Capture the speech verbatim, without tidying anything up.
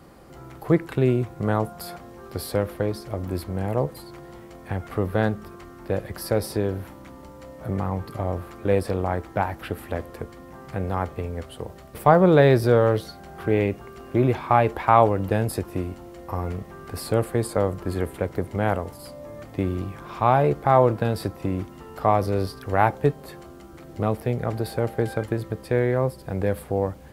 Quickly melt the surface of these metals and prevent the excessive amount of laser light back reflected and not being absorbed. Fiber lasers create really high power density on the surface of these reflective metals. The high power density causes rapid melting of the surface of these materials and therefore